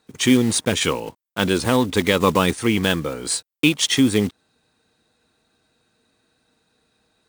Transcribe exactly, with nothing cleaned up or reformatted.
Tune special, and is held together by three members, each choosing